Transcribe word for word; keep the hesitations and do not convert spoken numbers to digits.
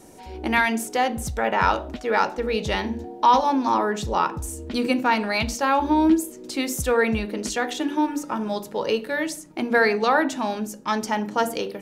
and are instead spread out throughout the region, all on large lots. You can find ranch-style homes, two-story new construction homes on multiple acres, and very large homes on ten plus acres.